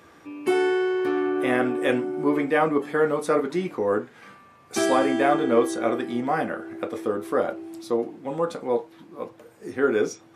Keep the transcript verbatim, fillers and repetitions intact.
and, and moving down to a pair of notes out of a D chord, sliding down to notes out of the E minor at the third fret. So one more time, well, here it is.